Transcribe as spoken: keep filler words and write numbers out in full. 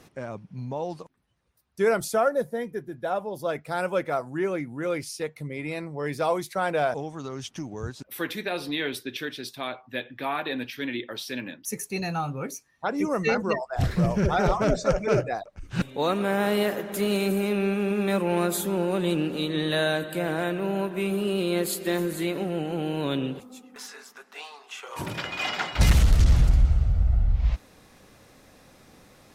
uh, mold. Dude, I'm starting to think that the Devil's like kind of like a really, really sick comedian where he's always trying to over those two words. For two thousand years, the church has taught that God and the Trinity are synonyms. sixteen and onwards. How do you remember all that, bro? I'm so good at that. وَمَا يَأْتِيهِم مِّن رَّسُولٍ إِلَّا كَانُوا بِهِ يَسْتَهْزِئُونَ. This is the Dean Show.